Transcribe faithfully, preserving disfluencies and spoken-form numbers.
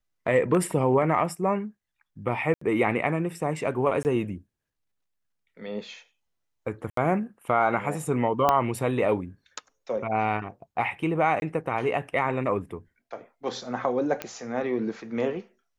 آه، بص هو انا اصلا بحب، يعني انا نفسي اعيش اجواء زي دي. ماشي. انت فاهم، فانا تمام. حاسس الموضوع مسلي قوي. طيب. فاحكي لي بقى انت تعليقك ايه على اللي انا قلته. طيب بص، انا هقول لك السيناريو اللي في دماغي.